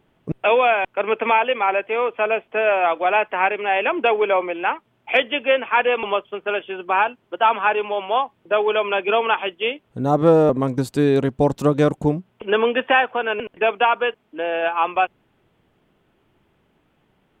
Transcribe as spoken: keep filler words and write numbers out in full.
أو قرمت معلم معناته ثلاثة أقوالات تحرمنا إلهم دولهم لنا حجي كن حدا مصفن ثلاث زبال بتاعم حريم أمه دولهم نجرمنا حجي ناب منقستي ريبورت رجعكم نمنقستي كنا دبدابت لعمبات